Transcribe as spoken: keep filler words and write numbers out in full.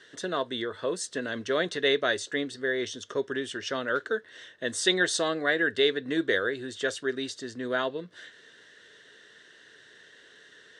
I'll be your host, and I'm joined today by Streams and Variations co-producer Sean Erker and singer-songwriter David Newberry, who's just released his new album.